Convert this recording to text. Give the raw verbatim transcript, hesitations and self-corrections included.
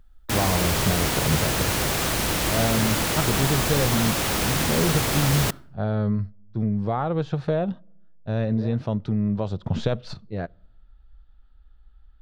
twaalf meter ontdekken. Um, nou goed, dus in twintig negentien um, toen waren we zover. Uh, in de zin van toen was het concept. Ja.